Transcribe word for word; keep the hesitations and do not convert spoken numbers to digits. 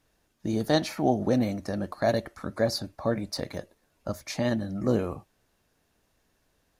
The eventual winning Democratic Progressive Party ticket of Chen and Liu.